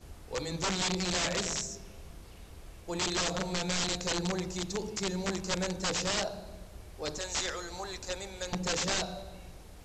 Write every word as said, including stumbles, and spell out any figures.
ومن ذل إلى عز. قل اللهم مالك الملك تؤتي الملك من تشاء وتنزع الملك ممن تشاء